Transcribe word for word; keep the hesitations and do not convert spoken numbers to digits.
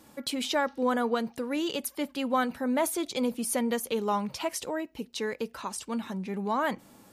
To Sharp one oh one three, it's fifty won per message, and if you send us a long text or a picture, it costs one hundred won.